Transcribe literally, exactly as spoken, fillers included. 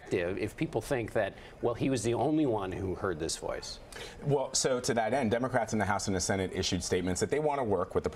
If people think that, well, he was the only one who heard this voice. Well, so to that end, Democrats in the House and the Senate issued statements that they want to work with the